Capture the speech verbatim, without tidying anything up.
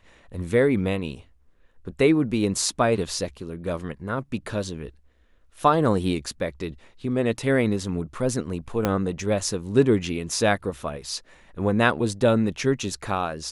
and very many, but they would be in spite of secular government, not because of it. Finally, he expected, humanitarianism would presently put on the dress of liturgy and sacrifice, and when that was done, the Church's cause,